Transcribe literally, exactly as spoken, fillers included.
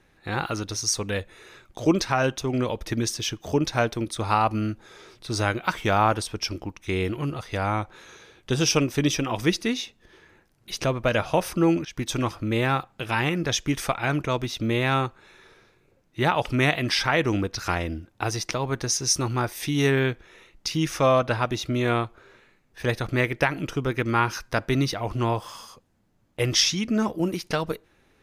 Ja, also das ist so eine Grundhaltung, eine optimistische Grundhaltung zu haben, zu sagen, ach ja, das wird schon gut gehen und ach ja, das ist schon, finde ich schon auch wichtig. Ich glaube, bei der Hoffnung spielt schon noch mehr rein. Da spielt vor allem, glaube ich, mehr, ja, auch mehr Entscheidung mit rein. Also ich glaube, das ist nochmal viel tiefer. Da habe ich mir vielleicht auch mehr Gedanken drüber gemacht. Da bin ich auch noch entschiedener und ich glaube,